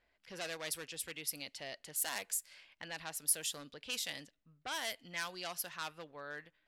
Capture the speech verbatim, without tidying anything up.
because otherwise we're just reducing it to, to sex, and that has some social implications. But now we also have the word